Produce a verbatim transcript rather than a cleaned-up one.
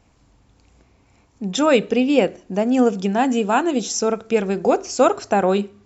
джой привет данилов геннадий иванович сорок первый год сорок второй